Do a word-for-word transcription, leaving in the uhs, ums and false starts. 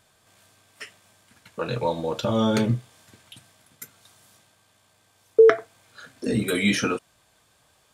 Run it one more time. There you go, you should have